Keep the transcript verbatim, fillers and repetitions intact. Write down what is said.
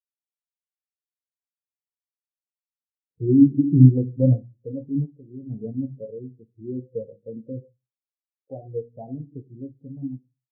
Sí, y, y los- bueno, tengo primos que viven allá en Monterrey que sí, de repente cuando salen, pues sí les queman mucho.